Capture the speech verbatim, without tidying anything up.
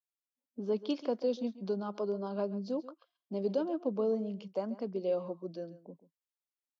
За кілька тижнів до нападу на Гандзюк невідомі побили Нікітенка біля його будинку.